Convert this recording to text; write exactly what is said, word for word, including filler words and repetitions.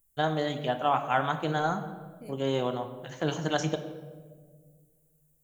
me dediqué a trabajar más que nada, Sí. porque bueno, la, la situación